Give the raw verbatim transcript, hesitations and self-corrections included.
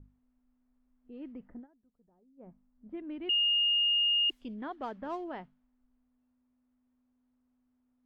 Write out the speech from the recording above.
एह् दिक्खना दुखदाई है जे मेरे किन्ना बाद्धा होआ ऐ।